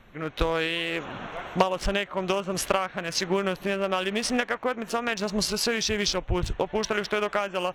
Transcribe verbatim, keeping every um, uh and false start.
To i malo sa nekom dozom straha, nesigurnosti, ne znam, ali mislim nekako odmicao meč da smo se sve više i više opuštali, što je dokazala